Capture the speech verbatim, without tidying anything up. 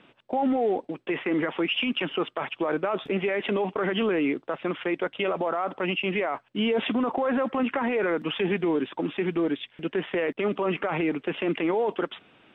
Como o T C M já foi extinto, tinha suas particularidades, enviar esse novo projeto de lei, que está sendo feito aqui, elaborado para a gente enviar. E a segunda coisa é o plano de carreira dos servidores. Como os servidores do T C E tem um plano de carreira, o T C M tem outro,